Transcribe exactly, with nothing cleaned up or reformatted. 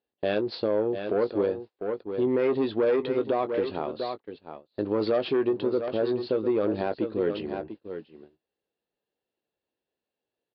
And so, and forthwith, so, forthwith, he made his way he to, made the doctor's way to the doctor's house, and was ushered into was the ushered presence into of the, the unhappy, of the clergyman. unhappy clergyman.